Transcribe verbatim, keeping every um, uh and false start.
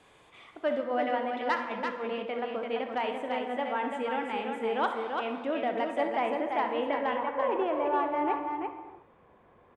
അപ്പോൾ ഇതുപോലെ വന്നിട്ടുള്ള അടിപൊളിയായിട്ടുള്ള കുർത്തിയുടെ പ്രൈസ് വരുന്നത് one zero nine zero M to double X L sizes available ആണ്. അപ്പോൾ റെഡിയല്ലേ വാങ്ങാൻ?